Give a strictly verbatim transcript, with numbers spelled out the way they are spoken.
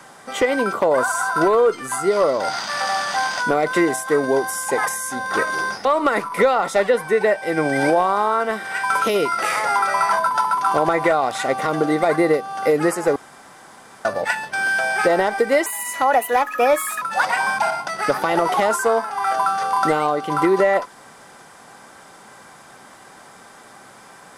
Training course, World Zero. No, actually it's still World six Secret. Oh my gosh, I just did that in one take. Oh my gosh, I can't believe I did it. And this is a level. Then after this, all that's left is the final castle. Now you can do that.